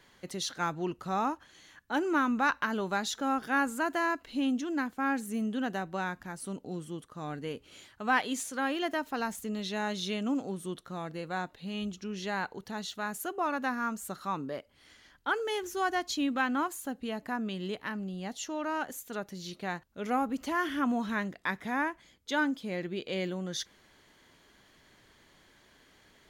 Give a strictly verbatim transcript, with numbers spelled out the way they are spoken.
اتش قبول که ان منبع علوش که غزه ده پنجون نفر زندون ده با کسون اوزود کرده و اسرائیل ده فلسطین جا جنون اوزود کرده و پنج روزه اوتش واسه بارده هم سخان به. آن موضوع ده چی بناف سپیاکا ملی امنیت شورا استراتژیکا رابطه هماهنگ اکا جان کربی اعلونش